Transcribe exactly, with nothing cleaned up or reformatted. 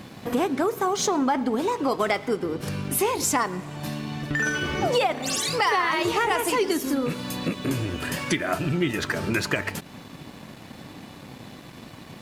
Teak gauza oso on bat duela gogoratu dut. Zer san? Jerry, bai, arrazoi duzu. Tira, mil esker, neskak.